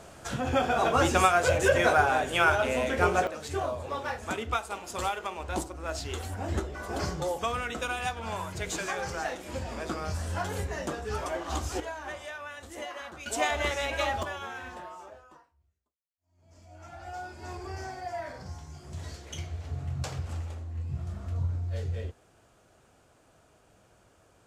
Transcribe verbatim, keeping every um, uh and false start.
ビートマガジンスキューバには、えー、頑張ってほしいと思う。まあ、リッパーさんもソロアルバムを出すことだし、僕のリトライラブもチェックしておいてください。お願いします。